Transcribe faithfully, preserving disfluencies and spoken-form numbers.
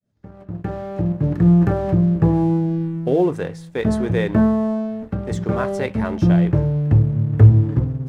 All of this fits within this chromatic hand shape.